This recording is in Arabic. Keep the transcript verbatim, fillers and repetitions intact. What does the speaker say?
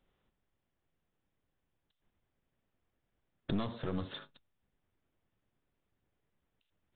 النصر مثلا.